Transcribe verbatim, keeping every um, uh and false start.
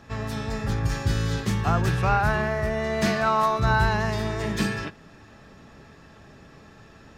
I would fight all night.